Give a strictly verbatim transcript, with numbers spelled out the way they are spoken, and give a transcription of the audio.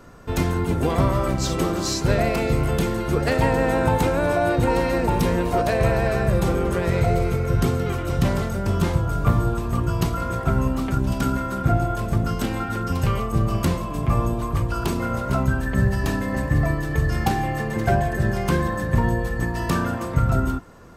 Once was slain, forever live and forever reign.